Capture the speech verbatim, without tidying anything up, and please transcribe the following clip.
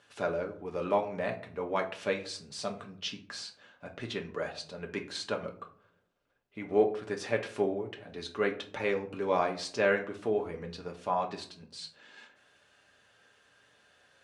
fellow with a long neck and a white face and sunken cheeks, a pigeon breast and a big stomach. He walked with his head forward and his great pale blue eyes staring before him into the far distance.